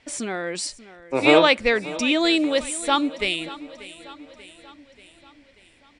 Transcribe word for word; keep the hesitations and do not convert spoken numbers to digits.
listeners mm-hmm. feel like they're dealing with something